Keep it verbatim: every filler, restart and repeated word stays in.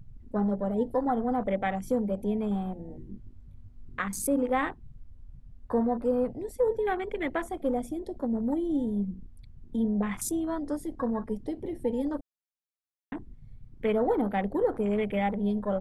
Cuando por ahí como alguna preparación que tiene mm, acelga, como que, no sé, últimamente me pasa que la siento como muy invasiva, entonces como que estoy prefiriendo, pero bueno, calculo que debe quedar bien con